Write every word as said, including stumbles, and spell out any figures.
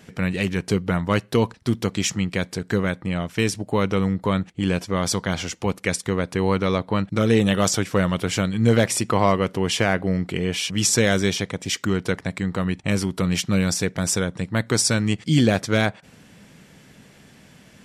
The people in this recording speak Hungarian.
éppen, hogy egyre többen vagytok. Tudtok is minket követni a Facebook oldalunkon, illetve a szokásos podcast követő oldalakon, de a lényeg az, hogy folyamatosan növekszik a hallgatóságunk, és visszajelzéseket is küldtök nekünk, amit ezúton is nagyon szépen szeretnék megköszönni, illetve